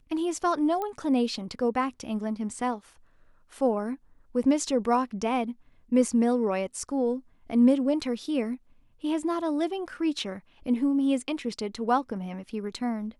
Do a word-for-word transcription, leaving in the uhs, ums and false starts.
and he has felt no inclination to go back to England himself, for, with Mister Brock dead, Miss Milroy at school, and Midwinter here, he has not a living creature in whom he is interested to welcome him if he returned.